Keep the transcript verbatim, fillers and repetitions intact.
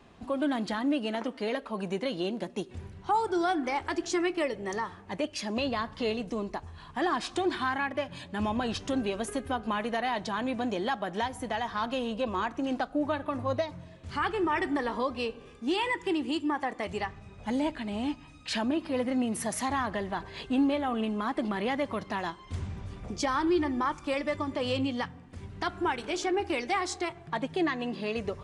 ಕೊಂಡು ನಾನು ಜಾನ್ವಿಗೆ ಏನಾದರೂ ಕೇಳಕ್ಕೆ ಹೋಗಿದ್ದಿದ್ರೆ ಏನು ಗತಿ? ಹೌದು ಅಂದೆ, ಅದಕ್ಕೆ ಕ್ಷಮೆ ಕೇಳಿದ್ನಲ್ಲ. ಅದೇ ಕ್ಷಮೆ ಯಾಕೆ ಕೇಳಿದ್ದು ಅಂತ ಅಲ್ಲ. ಅಷ್ಟೊಂದು ಹಾರಾಡ್ದೆ, ನಮ್ಮಮ್ಮ ಇಷ್ಟೊಂದು ವ್ಯವಸ್ಥಿತವಾಗಿ ಮಾಡಿದ್ದಾರೆ, ಆ ಜಾನ್ವಿ ಬಂದು ಎಲ್ಲ ಬದಲಾಯಿಸಿದಾಳೆ, ಹಾಗೆ ಹೀಗೆ ಮಾಡ್ತೀನಿ ಅಂತ ಕೂಗಾಡ್ಕೊಂಡು ಹೋದೆ. ಹಾಗೆ ಮಾಡಿದ್ನಲ್ಲ ಹೋಗಿ. ಏನಕ್ಕೆ ನೀವು ಹೀಗೆ ಮಾತಾಡ್ತಾ ಇದ್ದೀರಾ? ಅಲ್ಲೇ ಕಣೆ, ಕ್ಷಮೆ ಕೇಳಿದ್ರೆ ನೀನು ಸಸಾರ ಆಗಲ್ವಾ? ಇನ್ಮೇಲೆ ಅವಳು ನಿನ್ನ ಮಾತಿಗೆ ಮರ್ಯಾದೆ ಕೊಡ್ತಾಳ? ಜಾನ್ವಿ ನನ್ನ ಮಾತು ಕೇಳಬೇಕು ಅಂತ ಏನಿಲ್ಲ, ತಪ್ಪು ಮಾಡಿದೆ, ಕ್ಷಮೆ ಕೇಳಿದೆ ಅಷ್ಟೇ. ಅದಕ್ಕೆ ನಾನು ನಿಂಗೆ ಹೇಳಿದ್ದು.